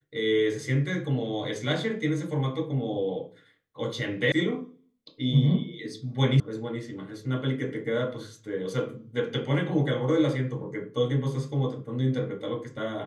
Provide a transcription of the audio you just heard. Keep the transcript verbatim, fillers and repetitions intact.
Eh, se siente como slasher, tiene ese formato como ochentero Ujú. y es buenísima, es buenísima. Es una peli que te queda, pues, este, o sea, te, te pone como que al borde del asiento porque todo el tiempo estás como tratando de interpretar lo que está